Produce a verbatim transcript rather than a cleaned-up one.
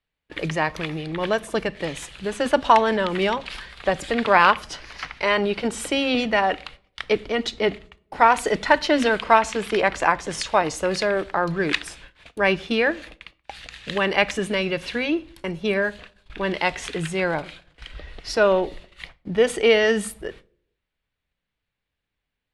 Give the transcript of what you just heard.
exactly mean? Well, let's look at this. This is a polynomial that's been graphed, and you can see that it, it, it, cross, it touches or crosses the x-axis twice. Those are our roots. Right here, when x is negative three, and here, when x is zero. So this is